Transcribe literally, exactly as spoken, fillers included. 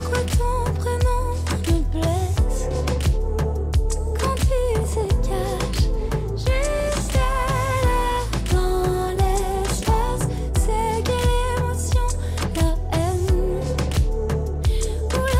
Quoi ton prénom me blesse quand tu se caches juste là dans l'espace. C'est quelle émotion, la haine ou